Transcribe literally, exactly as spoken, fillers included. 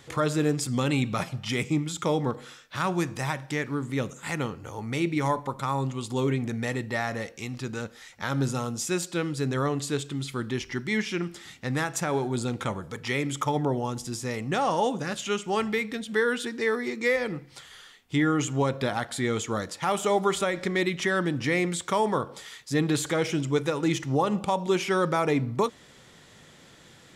President's Money by James Comer. How would that get revealed? I don't know. Maybe HarperCollins was loading the metadata into the Amazon systems and their own systems for distribution, and that's how it was uncovered. But James Comer wants to say, no, that's just one big conspiracy theory again. Here's what uh, Axios writes. House Oversight Committee Chairman James Comer is in discussions with at least one publisher about a book